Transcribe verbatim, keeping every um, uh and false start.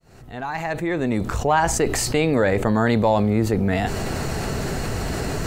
And I have here the new classic Stingray from Ernie Ball Music Man.